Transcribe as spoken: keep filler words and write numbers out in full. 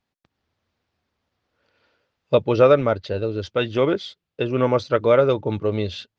La posada en marxa dels espais joves és una mostra clara del compromís